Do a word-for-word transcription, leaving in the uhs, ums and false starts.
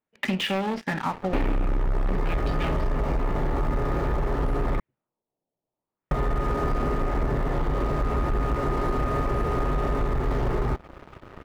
controls and operates.